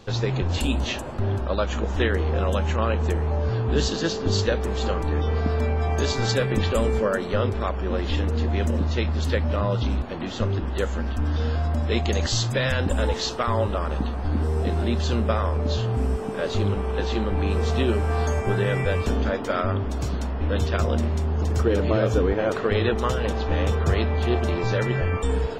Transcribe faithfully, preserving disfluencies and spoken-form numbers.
They can teach electrical theory and electronic theory. This is just the stepping stone, dude. This is the stepping stone for our young population to be able to take this technology and do something different. They can expand and expound on it in leaps and bounds, as human as human beings do, with the inventive type uh, mentality. The creative minds that we have. Creative minds, man. Creativity is everything.